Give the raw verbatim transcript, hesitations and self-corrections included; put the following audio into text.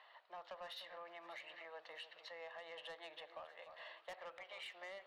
no to właściwie uniemożliwiło tej sztuce jeżdżenie gdziekolwiek. Jak robiliśmy